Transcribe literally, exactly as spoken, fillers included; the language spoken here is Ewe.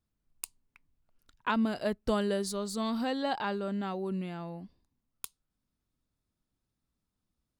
Ame etɔ̃ le zɔzɔm helé alɔ na wo nɔewo.